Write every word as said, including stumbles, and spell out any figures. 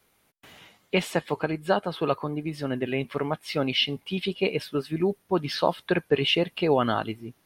Essa è focalizzata sulla condivisione delle informazioni scientifiche e sullo sviluppo di software per ricerche o analisi.